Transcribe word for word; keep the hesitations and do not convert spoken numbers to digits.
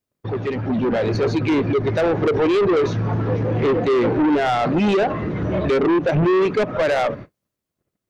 Cuestiones culturales, así que lo que estamos proponiendo es este, una guía de rutas lúdicas para